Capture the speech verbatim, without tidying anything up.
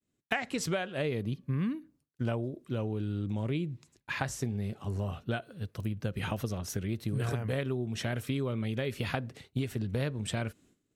اعكس بقى الآية دي. لو لو المريض حس ان الله لا الطبيب ده بيحافظ على سريتي وياخد نعم. باله ومش عارف ايه، ولما يلاقي في حد يقفل الباب ومش عارف